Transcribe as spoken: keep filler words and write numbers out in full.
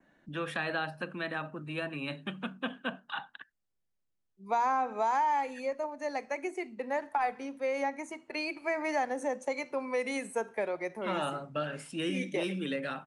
जो शायद आज तक मैंने आपको दिया नहीं है। वाह वाह, ये तो मुझे लगता है किसी डिनर पार्टी पे या किसी ट्रीट पे भी जाने से अच्छा है कि तुम मेरी इज्जत करोगे थोड़ी सी। हाँ बस यही ठीक है। यही मिलेगा।